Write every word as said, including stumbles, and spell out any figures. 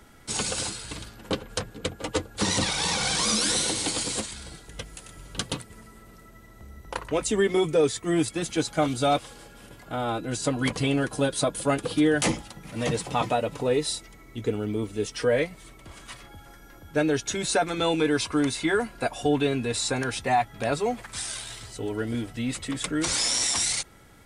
Once you remove those screws, this just comes up. Uh, there's some retainer clips up front here, and they just pop out of place. You can remove this tray. Then there's two seven millimeter screws here that hold in this center stack bezel. So we'll remove these two screws.